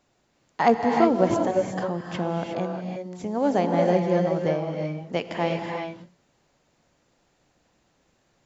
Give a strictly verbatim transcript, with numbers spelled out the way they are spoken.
I prefer Western culture, and Singapore is like neither here nor there, that kind.